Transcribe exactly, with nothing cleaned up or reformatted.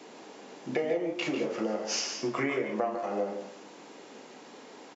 Then let me kill the fella, grey and brown color.